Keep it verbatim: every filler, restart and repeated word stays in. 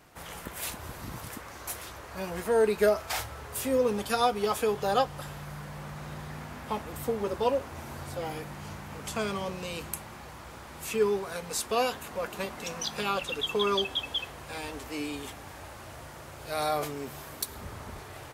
And we've already got fuel in the carby. I filled that up, pumped it full with a bottle. So we'll turn on the fuel and the spark by connecting power to the coil and the um,